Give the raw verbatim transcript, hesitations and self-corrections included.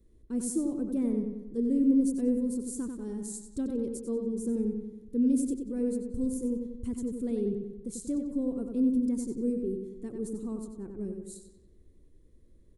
I saw again the luminous ovals of sapphire studding its golden zone, the mystic rows of pulsing petal flame, the still core of incandescent ruby that was the heart of that rose.